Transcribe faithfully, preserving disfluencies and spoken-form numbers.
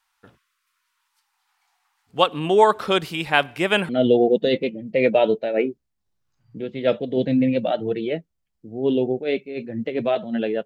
What more could he have given her? ना लोगों को तो एक एक घंटे के बाद होता है भाई। जो चीज आपको दो तीन दिन के बाद हो रही है, वो लोगों को एक एक घंटे के बाद होने लग जाता है।